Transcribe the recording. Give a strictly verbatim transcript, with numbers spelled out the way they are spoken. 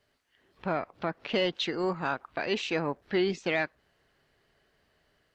pa pa keću uhak, pa išjohu pīzrak.